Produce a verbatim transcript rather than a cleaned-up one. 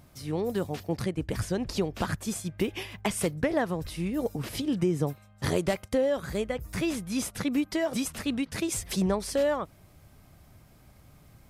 de rencontrer des personnes qui ont participé à cette belle aventure au fil des ans. Rédacteurs, rédactrices, distributeurs, distributrices, financeurs.